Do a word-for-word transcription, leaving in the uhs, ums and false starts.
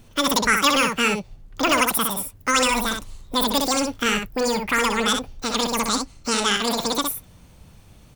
I think that's a big call. I don't know, um, I don't know what success is. All I know is that there's a good feeling uh, when you crawl in a warm bed and everything feels okay, and uh, everything gets fingertips.